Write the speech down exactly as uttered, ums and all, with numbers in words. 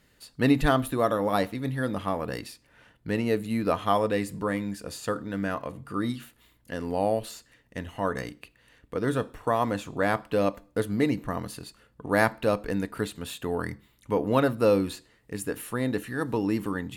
Many times throughout our life, even here in the holidays, many of you, the holidays brings a certain amount of grief and loss and heartache. But there's a promise wrapped up, there's many promises wrapped up in the Christmas story. But one of those is that, friend, if you're a believer in